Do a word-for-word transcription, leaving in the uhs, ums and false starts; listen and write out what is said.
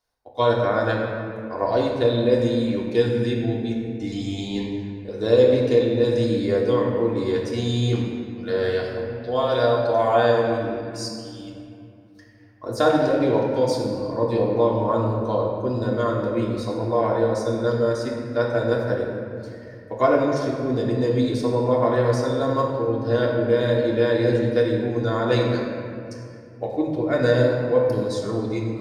وقال تعالى: أرأيت الذي يكذب بالدين فذلك الذي يدع اليتيم ولا يحض على طعام المسكين. عن سعد بن أبي وقاص رضي الله عنه قال: كنا مع النبي صلى الله عليه وسلم ستة نفر، فقال المشركون للنبي صلى الله عليه وسلم: اطرد هؤلاء لا يجترئون علينا. وكنت أنا وابن مسعود